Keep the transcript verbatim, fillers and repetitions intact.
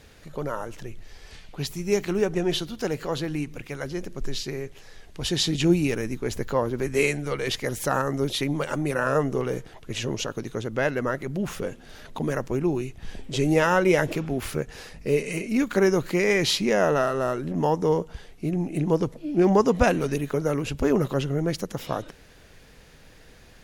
che con altri. Quest'idea che lui abbia messo tutte le cose lì perché la gente potesse, potesse gioire di queste cose, vedendole, scherzandoci, ammirandole, perché ci sono un sacco di cose belle ma anche buffe, come era poi lui, geniali e anche buffe. E, e io credo che sia la, la, il, modo, il, il modo, un modo bello di ricordare Lucio. Poi è una cosa che non è mai stata fatta.